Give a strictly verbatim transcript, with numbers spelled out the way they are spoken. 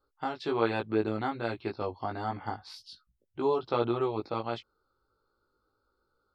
هرچه باید بدانم در کتابخانه هم هست. دور تا دور اتاقش